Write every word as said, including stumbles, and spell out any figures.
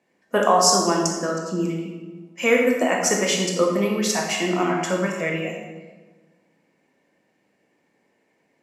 but also one to build community, paired with the exhibition's opening reception on October thirtieth.